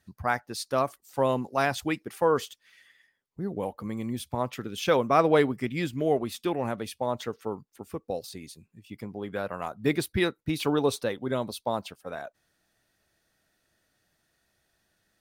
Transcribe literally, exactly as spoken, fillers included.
some practice stuff from last week. But first, we're welcoming a new sponsor to the show. And by the way, we could use more. We still don't have a sponsor for, for football season, if you can believe that or not. Biggest piece of real estate. We don't have a sponsor for that.